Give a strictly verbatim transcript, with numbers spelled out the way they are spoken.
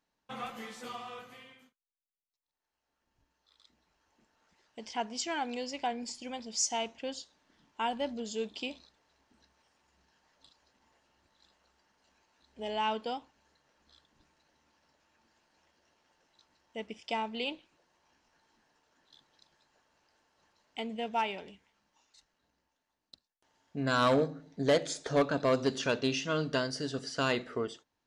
The traditional musical instruments of Cyprus are the bouzouki, the lauto, the pithkavlin, and the violin. Now, let's talk about the traditional dances of Cyprus.